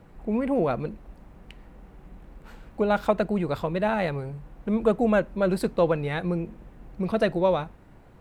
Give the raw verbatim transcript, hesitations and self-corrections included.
กูไม่ถูกอ่ะมันกูรักเขาแต่กูอยู่กับเขาไม่ได้อ่ะมึงแล้วกูมามารู้สึกตัววันนี้มึงมึงเข้าใจกูป่ะวะ